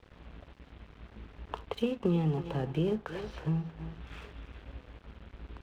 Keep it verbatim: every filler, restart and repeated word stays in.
Три дня на побег с